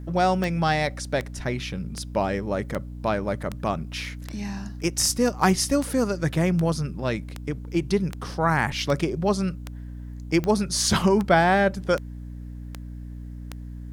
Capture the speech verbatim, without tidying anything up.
overwhelming my expectations by like a by like a bunch. Yeah. It's still I still feel that the game wasn't like it it didn't crash. Like it wasn't it wasn't so bad that